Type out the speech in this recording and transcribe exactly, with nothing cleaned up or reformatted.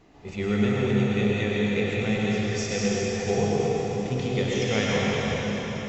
If you remember when you get there, F major is a seven chord, pinky goes straight on.